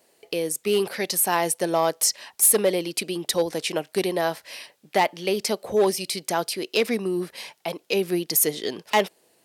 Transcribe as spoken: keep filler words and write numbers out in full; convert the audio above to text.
is being criticized a lot, similarly to being told that you're not good enough, that later cause you to doubt your every move and every decision. And